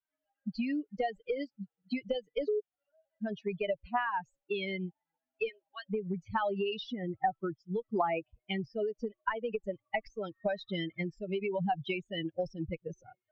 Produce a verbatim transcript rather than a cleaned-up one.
do does is do, does Israel country get a pass in in what the retaliation efforts look like? And so it's an I think it's an excellent question. And so maybe we'll have Jason Olson pick this up.